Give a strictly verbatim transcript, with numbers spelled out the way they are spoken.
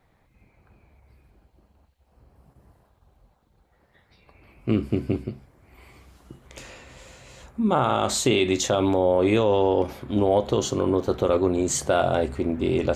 Ma sì, diciamo, io nuoto, sono un nuotatore agonista e quindi la